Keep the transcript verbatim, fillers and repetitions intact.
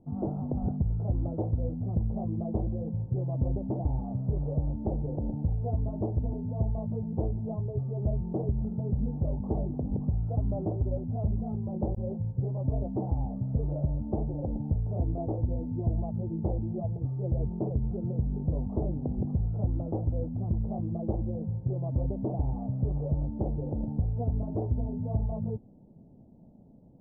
Come my lady, come, come my lady, you're my butterfly, sugar, baby. Come my lady, you're my pretty baby, I'll make your legs shake, you make me go crazy. Come my lady, come, come my lady, you're my butterfly, sugar, baby. Come my lady, you're my pretty baby, I'll make your legs shake, you make me go crazy. Come my lady, come, come my lady, you're my butterfly, sugar, baby. Come my lady, you're my pretty